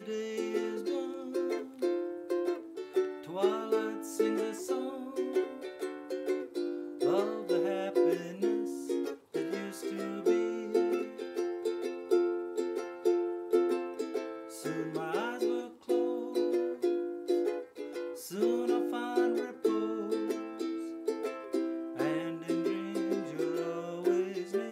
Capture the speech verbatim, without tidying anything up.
day is done, twilight sings a song of the happiness that used to be. Soon my eyes will close, soon I'll find repose, and in dreams you'll always make